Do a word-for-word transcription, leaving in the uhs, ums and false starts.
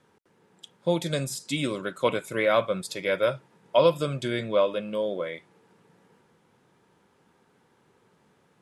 Houghton and Steele recorded three albums together, all of them doing well in Norway.